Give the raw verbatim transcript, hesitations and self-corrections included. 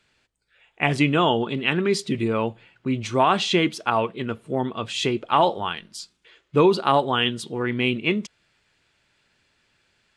As you know, in Anime Studio, we draw shapes out in the form of shape outlines. Those outlines will remain intact